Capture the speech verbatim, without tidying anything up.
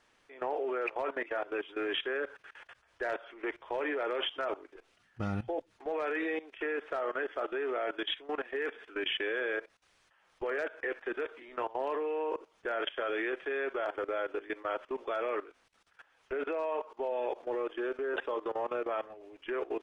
اینا اوورهال نگه داشته بشه دستور کاری براش نبوده. بله. خب ما برای اینکه سرانه فضای ورزشیمون حفظ بشه باید ابتدا اینها رو در شرایط بهره برداری مطلوب قرار بدیم. لذا با مراجعه به سازمان برنامه بودجه